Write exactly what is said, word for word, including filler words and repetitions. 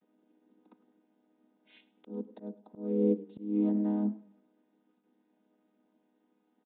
Что такое пена?